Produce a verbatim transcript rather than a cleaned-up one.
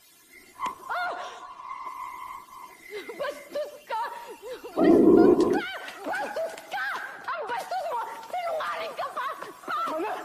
Bastos ka! Bastos ka! Bastos ka! Ang bastos mo! Sinungaling ka pa! Pa!